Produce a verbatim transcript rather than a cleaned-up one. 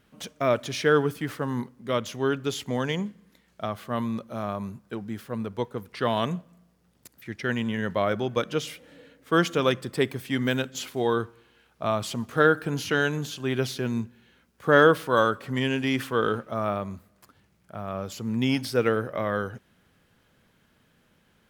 Uh, to share with you from God's Word this morning. Uh, from um, it will be from the book of John, if you're turning in your Bible. But just first, I'd like to take a few minutes for uh, some prayer concerns. Lead us in prayer for our community, for um, uh, some needs that are, are